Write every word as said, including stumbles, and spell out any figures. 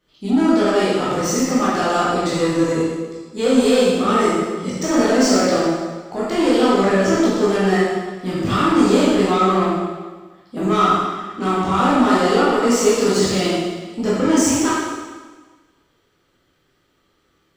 இன்னொரு தடவை அப்படி சிரிக்க மாட்டாளா என்று இருந்தது. ஏய் ஏய் மாடு, எத்தனை தடவை சொல்லட்டும், கொட்டையெல்லாம் ஒரு இடத்துல துப்புங்கன்னு என் பிராணனை ஏன் இப்படி வாங்கணும்? எம்மா, நான் பாருமா எல்லாம் கொட்டையும் சேர்த்து வச்சிருக்கேன். இந்த பிள்ளை சீதா